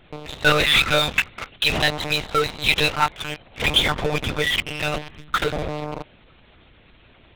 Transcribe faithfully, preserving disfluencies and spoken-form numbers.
So here you go. Give that to me so you don't have to be careful what you wish to know.